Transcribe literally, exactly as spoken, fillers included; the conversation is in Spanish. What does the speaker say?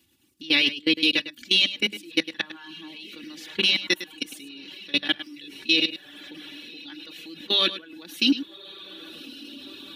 y ahí le llegan clientes y ella trabaja ahí con los clientes que se fregaron el pie jugando fútbol o algo así.